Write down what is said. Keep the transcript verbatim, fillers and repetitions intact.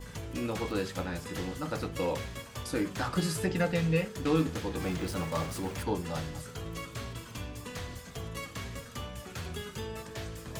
のことでしかないですけども、なんかちょっとそういう学術的な点でどういうことを勉強したのかすごく興味があります。